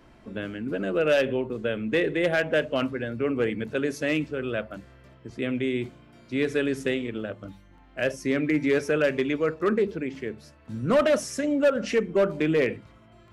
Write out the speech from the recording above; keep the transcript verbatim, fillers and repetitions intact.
them, and whenever I go to them, they, they had that confidence. Don't worry, Mittal is saying so it'll happen. The C M D G S L is saying it'll happen. As C M D G S L, I delivered twenty-three ships. Not a single ship got delayed.